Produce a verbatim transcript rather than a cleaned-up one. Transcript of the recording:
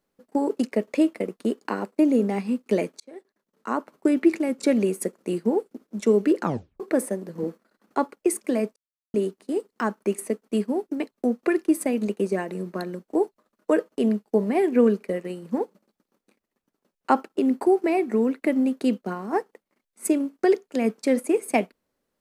को इकट्ठे करके आपने लेना है क्लेचर। आप कोई भी क्लेचर ले सकते हो जो भी आपको पसंद हो। अब इस क्लेचर लेके आप देख सकते हो मैं ऊपर की साइड लेके जा रही हूँ बालों को और इनको मैं रोल कर रही हूँ। अब इनको मैं रोल करने के बाद सिंपल क्लेचर से सेट